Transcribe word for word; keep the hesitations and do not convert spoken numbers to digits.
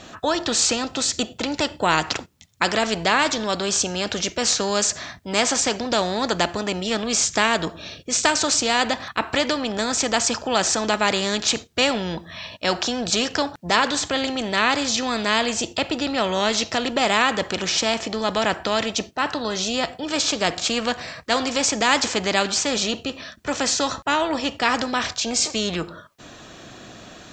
oitocentos e trinta e quatro. A gravidade no adoecimento de pessoas nessa segunda onda da pandemia no estado está associada à predominância da circulação da variante P um, é o que indicam dados preliminares de uma análise epidemiológica liberada pelo chefe do Laboratório de Patologia Investigativa da Universidade Federal de Sergipe, professor Paulo Ricardo Martins Filho.